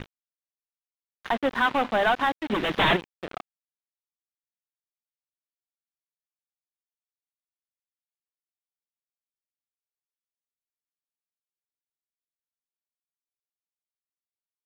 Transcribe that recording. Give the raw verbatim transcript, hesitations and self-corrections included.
还是他会回到他自己的家里去了？